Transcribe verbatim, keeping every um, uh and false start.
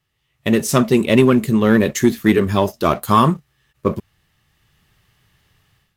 and it's something anyone can learn at truth freedom health dot com.